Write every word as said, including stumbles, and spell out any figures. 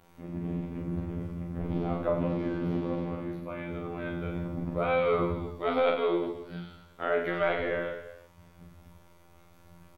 Now a couple of years ago when he was playing to the wind and whoa, whoa, heard you back here.